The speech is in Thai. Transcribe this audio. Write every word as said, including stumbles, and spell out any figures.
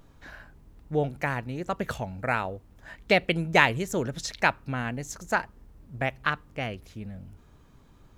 วงการนี้ก็ต้องเป็นของเราแกเป็นใหญ่ที่สุดแล้วพอกลับมาเนี่ยจะแบ็กอัพแกอีกทีหนึ่ง